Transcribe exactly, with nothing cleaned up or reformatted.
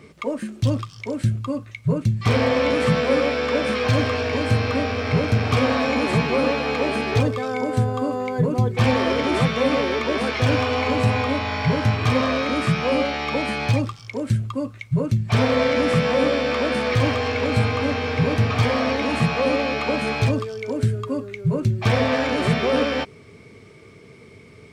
push, push, push, push, push,